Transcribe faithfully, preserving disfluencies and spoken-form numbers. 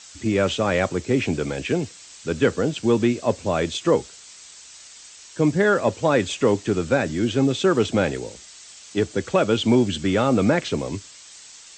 P S I application dimension, the difference will be applied stroke. Compare applied stroke to the values in the service manual. If the clevis moves beyond the maximum,